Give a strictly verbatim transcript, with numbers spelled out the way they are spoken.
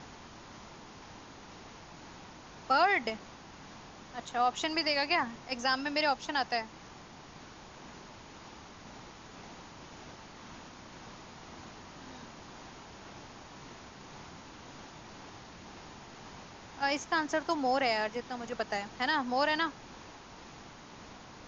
Bird. अच्छा option भी देगा क्या? एग्जाम में मेरे ऑप्शन आता है। आ, इसका आंसर तो मोर है यार, जितना मुझे पता है है ना? मोर है ना?